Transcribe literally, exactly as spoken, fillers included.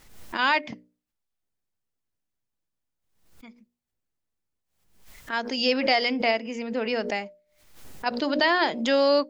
आठ। हाँ तो ये भी टैलेंट है, हर किसी में थोड़ी होता है। अब तू बता, जो